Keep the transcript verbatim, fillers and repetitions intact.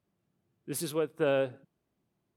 This is what the